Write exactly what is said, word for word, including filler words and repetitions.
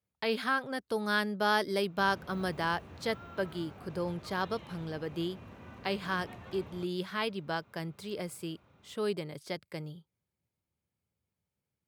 ꯑꯩꯍꯥꯛꯅ ꯇꯣꯉꯥꯟꯕ ꯂꯩꯕꯥꯛ ꯑꯃꯗ ꯆꯠꯄꯒꯤ ꯈꯨꯗꯣꯡꯆꯥꯕ ꯐꯪꯂꯕꯗꯤ ꯑꯩꯍꯥꯛ ꯏꯠꯂꯤ ꯍꯥꯏꯔꯤꯕ ꯀꯟꯇ꯭ꯔꯤ ꯑꯁꯤ ꯁꯣꯏꯗꯅ ꯆꯠꯀꯅꯤ꯫